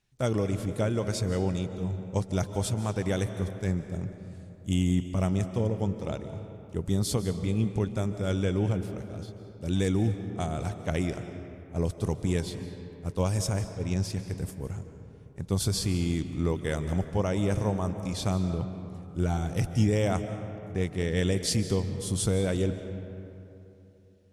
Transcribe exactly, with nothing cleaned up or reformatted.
a glorificar lo que se ve bonito, las cosas materiales que ostentan. Y para mí es todo lo contrario. Yo pienso que es bien importante darle luz al fracaso, darle luz a las caídas, a los tropiezos, a todas esas experiencias que te forjan. Entonces, si lo que andamos por ahí es romantizando la, esta idea de que el éxito sucede ayer